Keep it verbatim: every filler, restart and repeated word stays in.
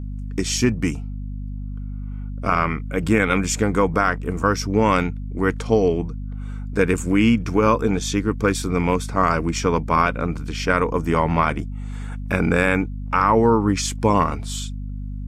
it should be. Um, again, I'm just going to go back. In verse one, we're told that if we dwell in the secret place of the Most High, we shall abide under the shadow of the Almighty. And then our response